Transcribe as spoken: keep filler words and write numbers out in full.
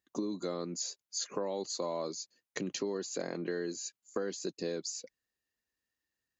glue guns, scroll saws, contour sanders, versatives,